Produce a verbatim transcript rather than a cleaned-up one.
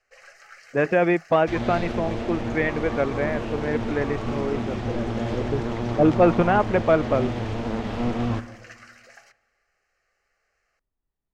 जैसे अभी Pakistani song full trend पे चल रहे हैं, तो मेरे प्लेलिस्ट में वही चलते रहते हैं। जैसे पल पल सुना है आपने? पल पल।